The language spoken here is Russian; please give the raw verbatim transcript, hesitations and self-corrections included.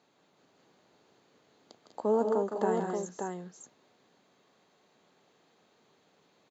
колокол таймс